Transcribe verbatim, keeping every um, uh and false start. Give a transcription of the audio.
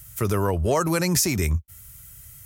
for their award-winning seating,